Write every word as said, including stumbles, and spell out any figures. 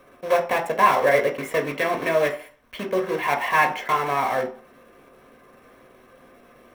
what that's about, right? Like you said, we don't know if people who have had trauma are